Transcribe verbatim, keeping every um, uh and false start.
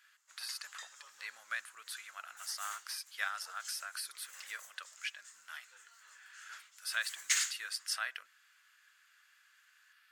Das ist der Punkt. In dem Moment, wo du zu jemand anders sagst, ja sagst, sagst du zu dir unter Umständen nein. Das heißt, du investierst Zeit und